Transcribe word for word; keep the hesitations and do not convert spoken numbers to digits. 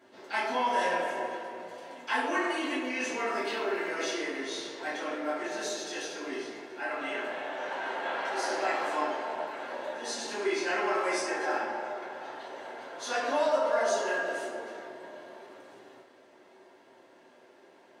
I call the head for it. I wouldn't even use one of the killer negotiators I told you about, because this is just too easy. I don't need them. This is like a phone. This is too easy. I don't want to waste their time. So I called the president